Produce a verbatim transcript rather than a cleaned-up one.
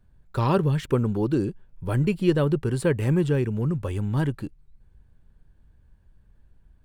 Car wash பண்ணும்போது வண்டிக்கு ஏதாவது பெருசா டேமேஜ் ஆயிருமோன்னு பயமா இருக்கு.